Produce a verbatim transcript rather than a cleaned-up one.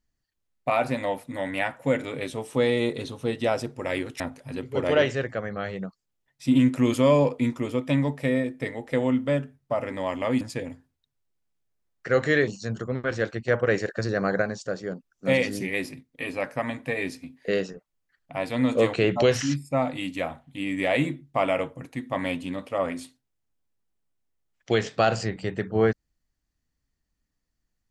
Parce, no, no me acuerdo. Eso fue, eso fue ya hace por ahí ocho, hace Fue por por ahí. ahí cerca, me imagino. Sí, incluso, incluso tengo que, tengo que volver para renovar la visa. Creo que el centro comercial que queda por ahí cerca se llama Gran Estación. No sé si Ese, ese, exactamente ese. ese. A eso nos llevó Ok, un pues taxista y ya. Y de ahí para el aeropuerto y para Medellín otra vez. Pues, parce, ¿qué te puedo